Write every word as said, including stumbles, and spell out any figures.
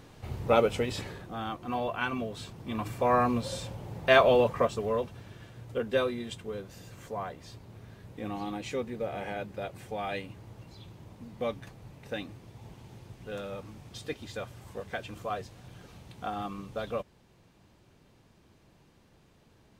rabbitries uh, and all animals, you know, farms all across the world, they're deluged with flies, you know, and I showed you that I had that fly bug thing, the sticky stuff for catching flies um, that got